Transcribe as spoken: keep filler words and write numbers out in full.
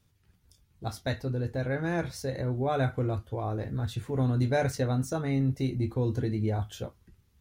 L'aspetto delle terre emerse è uguale a quello attuale, ma ci furono diversi avanzamenti di coltri di ghiaccio.